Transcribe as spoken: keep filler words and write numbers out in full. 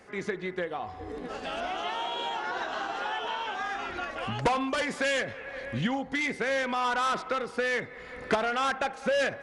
से जीतेगा। बंबई से, यूपी से, महाराष्ट्र से, कर्नाटक से